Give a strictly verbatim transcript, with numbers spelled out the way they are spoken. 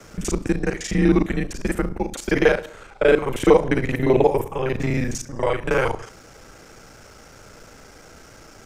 something next year, looking into different books to get. Um, I'm sure I'm going to give you a lot of ideas right now.